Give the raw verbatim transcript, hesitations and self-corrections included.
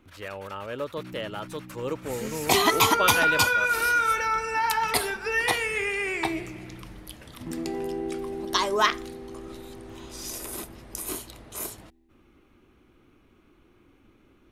जेवणावेलो तो तेलाचो थर पळोवन ओंकपाक आयलें म्हाका. काय वा